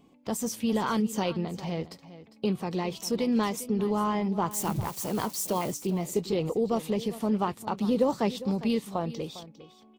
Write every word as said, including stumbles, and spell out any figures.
dass es viele Anzeigen enthält. Im Vergleich zu den meisten dualen WhatsApp-Apps im App Store ist die Messaging-Oberfläche von WhatsApp jedoch recht mobilfreundlich.